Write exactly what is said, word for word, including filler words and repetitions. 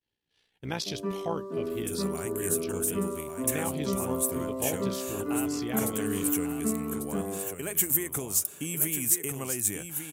And that's just part of his career journey. And now his work through the Voltus Group in the Seattle area. Joining us in a little while. Electric vehicles, E Vs in Malaysia.